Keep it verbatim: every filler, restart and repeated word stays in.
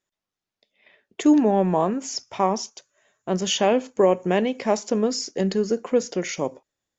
Two more months passed and the shelf brought many customers into the crystal shop.